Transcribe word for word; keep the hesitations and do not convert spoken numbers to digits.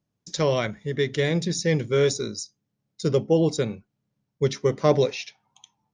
this time he began to send verses to the Bulletin, which were published.